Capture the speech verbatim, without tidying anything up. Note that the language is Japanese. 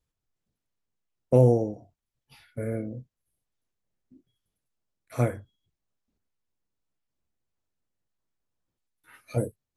おー、えー、はい、はい。